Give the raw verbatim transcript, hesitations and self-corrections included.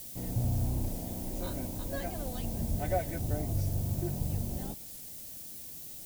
It's okay. I'm not gonna like this. I got good brakes.